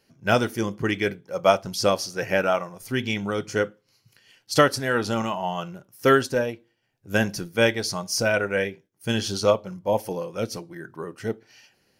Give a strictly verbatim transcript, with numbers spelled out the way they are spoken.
Now they're feeling pretty good about themselves as they head out on a three-game road trip. Starts in Arizona on Thursday, then to Vegas on Saturday, finishes up in Buffalo. That's a weird road trip.